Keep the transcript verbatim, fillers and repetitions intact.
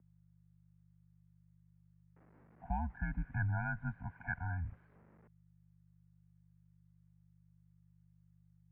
Qualitative analysis of cation.